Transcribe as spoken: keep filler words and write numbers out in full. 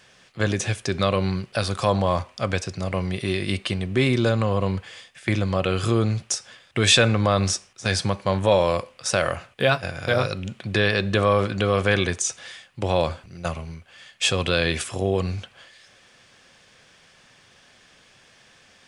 väldigt häftigt när de, alltså kameraarbetet när de gick in i bilen och de filmade runt. Då kände man sig som att man var Sarah. Ja, ja. Det, det, var, det var väldigt bra när de körde ifrån.